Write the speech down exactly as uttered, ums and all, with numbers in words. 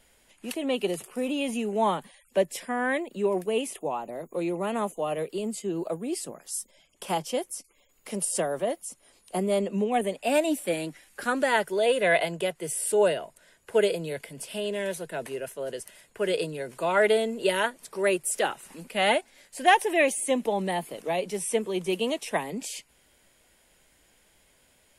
You can make it as pretty as you want, but turn your wastewater or your runoff water into a resource. Catch it, conserve it, and then more than anything, come back later and get this soil. Put it in your containers. Look how beautiful it is. Put it in your garden. Yeah, it's great stuff, okay? So that's a very simple method, right? Just simply digging a trench.